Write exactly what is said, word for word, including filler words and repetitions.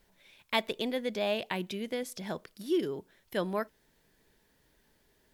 At the end of the day, I do this to help you feel more